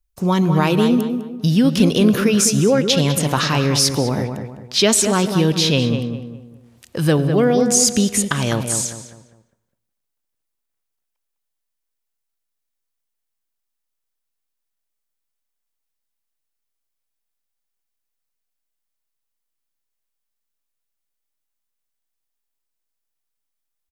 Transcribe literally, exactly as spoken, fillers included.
When writing, you can increase your chance of a higher score, just like Yo Ching. The world speaks I E L T S.